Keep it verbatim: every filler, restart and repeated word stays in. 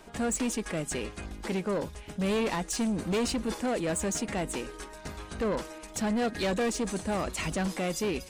부터 세 시까지, 그리고 매일 아침 네 시부터 여섯 시까지, 또 저녁 여덟 시부터 자정까지